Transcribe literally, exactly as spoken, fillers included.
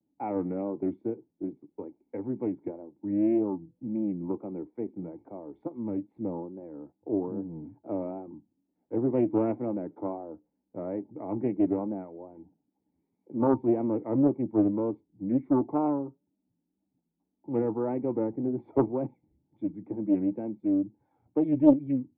I don't know. There's there's like everybody's got a real mean look on their face in that car. Something might smell in there, or mm. um, everybody's laughing on that car. All right, I'm gonna get on that one. Mostly, I'm I'm looking for the most neutral car whenever I go back into the subway, which is going to be anytime soon. But you do you